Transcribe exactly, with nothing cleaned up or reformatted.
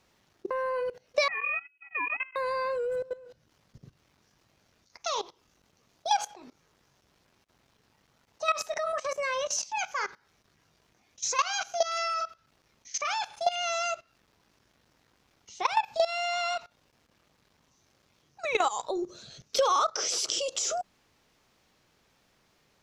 Okej, jestem. Teraz tylko muszę znaleźć szefa. Szefie! Szefie! Szefie! Miau! Tak, Skiczu?